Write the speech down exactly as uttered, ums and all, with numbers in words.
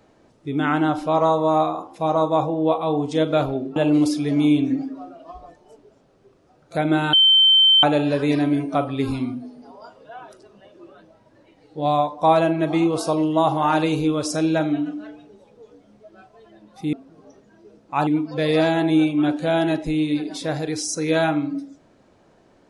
بمعنى فرض فرضه وأوجبه على المسلمين كما على الذين من قبلهم. وقال النبي صلى الله عليه وسلم في بيان مكانة شهر الصيام